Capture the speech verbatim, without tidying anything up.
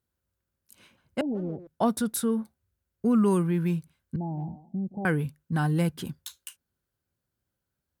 E nwere ọtụtụ ụlọ oriri na nkwari na Lekki.